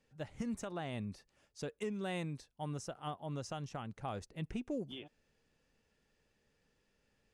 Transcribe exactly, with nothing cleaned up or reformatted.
the hinterland, so inland on the uh, on the Sunshine Coast, and people. Yeah.